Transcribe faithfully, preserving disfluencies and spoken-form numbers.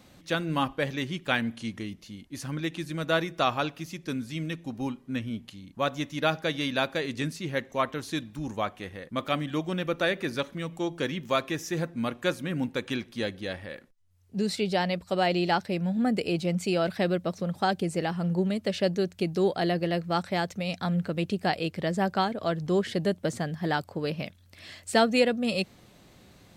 चंद माह पहले ही कायम की गई थी। इस हमले की जिम्मेदारी ताहाल किसी तंजीम ने कबूल नहीं की। वादी तिराह का ये इलाका एजेंसी हेडक्वार्टर से दूर वाक़ है। मकामी लोगों ने बताया कि जख्मियों को करीब वाक़ सेहत मरकज में मुंतकिल किया गया है। दूसरी जानिब कबायली इलाके मोहम्मद एजेंसी और खैबर पख्तूनख्वा के ज़िला हंगू में तशद्दुद के दो अलग अलग वाक़यात में अमन कमेटी का एक रज़ाकार और दो शिद्दत पसंद हलाक हुए हैं। सऊदी अरब में एक